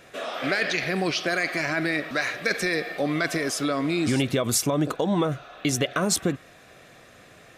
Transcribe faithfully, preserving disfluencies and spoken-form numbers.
Unity of Islamic Ummah is the aspect